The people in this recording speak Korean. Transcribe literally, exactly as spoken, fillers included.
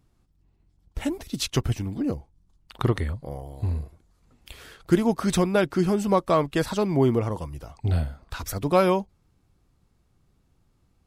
팬들이 직접 해주는군요. 그러게요. 어. 음. 그리고 그 전날 그 현수막과 함께 사전 모임을 하러 갑니다. 네. 답사도 가요.